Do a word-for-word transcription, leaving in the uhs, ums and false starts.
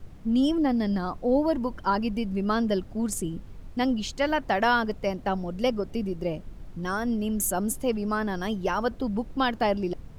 ನೀವ್ ನನ್ನನ್ನ over book ಆಗಿದ್ದಿದ್ ವಿಮಾನ್ದಲ್ ಕೂರ್ಸಿ ನಂಗ್ ಇಷ್ಟೆಲ್ಲ ತಡ ಆಗತ್ತೆ ಅಂತ ಮೊದ್ಲೇ ಗೊತ್ತಿದ್ದಿದ್ರೆ ನಾನ್ ನಿಮ್ ಸಂಸ್ಥೆ ವಿಮಾನನ ಯಾವತ್ತೂ ಬುಕ್ ಮಾಡ್ತಾ ಇರ್ಲಿಲ್ಲ.